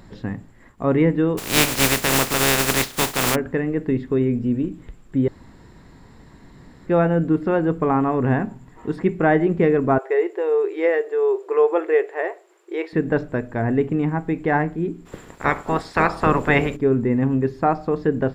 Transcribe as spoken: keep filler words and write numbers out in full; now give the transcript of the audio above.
हैं। और यह जो एक जी बी तक मतलब अगर इसको कन्वर्ट करेंगे तो इसको एक जी बी पी। उसके बाद में दूसरा जो प्लान और है उसकी प्राइसिंग की अगर बात करें तो यह जो ग्लोबल रेट है एक से दस तक का है, लेकिन यहाँ पे क्या है कि आपको सात सौ रुपये ही केवल देने होंगे, सात सौ से दस